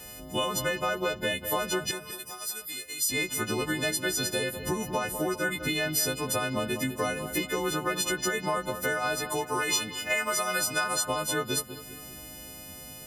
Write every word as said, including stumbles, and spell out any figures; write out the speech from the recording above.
Loans made by WebBank. Funds are just deposited via A C H for delivery next business day. Approved by four thirty p m Central Time, Monday through Friday. FICO is a registered trademark of Fair Isaac Corporation. Amazon is not a sponsor of this.